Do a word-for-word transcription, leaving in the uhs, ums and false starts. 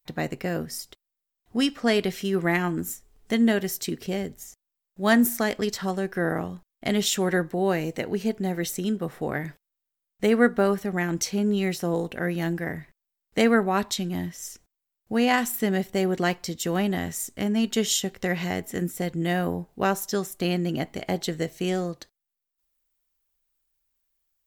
by the ghost. We played a few rounds, then noticed two kids, one slightly taller girl and a shorter boy that we had never seen before. They were both around ten years old or younger. They were watching us. We asked them if they would like to join us, and they just shook their heads and said no while still standing at the edge of the field.